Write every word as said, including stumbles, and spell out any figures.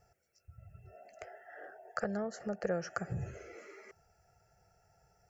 канал смотрешка